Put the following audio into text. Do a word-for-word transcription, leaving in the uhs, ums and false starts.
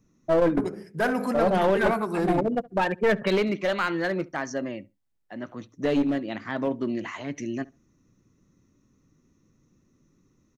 هقول لك. ده اللي كنا انا هقول متعودين عليه لك واحنا انا هقول صغيرين. لك وبعد كده تكلمني كلام عن الانمي بتاع زمان. انا كنت دايما يعني حاجه برضو من الحياه اللي